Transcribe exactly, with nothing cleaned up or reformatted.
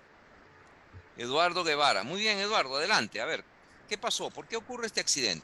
Eduardo Guevara. Muy bien, Eduardo, adelante. A ver, ¿qué pasó? ¿Por qué ocurre este accidente?